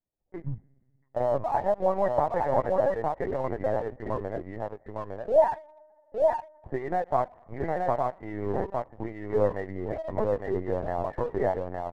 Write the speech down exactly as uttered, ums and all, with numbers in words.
Um, I have one more topic I want to touch. Could go into that in two more minutes. You have a two more minutes? Yeah. Yeah. So you and I talked, you and I talked to you, talked to you, or maybe a month, or maybe a year now, shortly ago now.